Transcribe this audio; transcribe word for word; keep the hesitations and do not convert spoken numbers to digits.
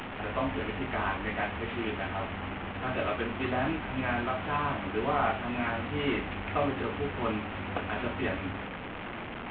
อาจจะต้องเปลี่ยนวิธีการในการใช้ชีวิตนะครับถ้าเกิดเราเป็นฟรีแลนซ์ทำงานรับจ้างหรือว่าทำงานที่ต้องไปเจอผู้คนอาจจะเปลี่ยน